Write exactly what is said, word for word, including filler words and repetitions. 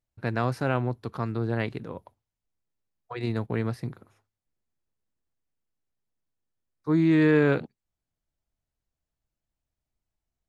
なんかなおさらもっと感動じゃないけど、思い出に残りませんか？そういう、